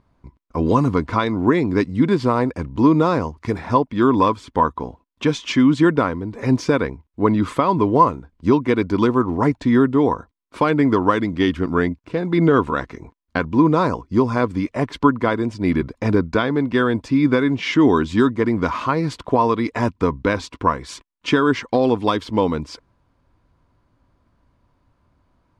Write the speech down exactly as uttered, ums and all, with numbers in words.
A one-of-a-kind ring that you design at Blue Nile can help your love sparkle. Just choose your diamond and setting. When you've found the one, you'll get it delivered right to your door. Finding the right engagement ring can be nerve-wracking. At Blue Nile, you'll have the expert guidance needed and a diamond guarantee that ensures you're getting the highest quality at the best price. Cherish all of life's moments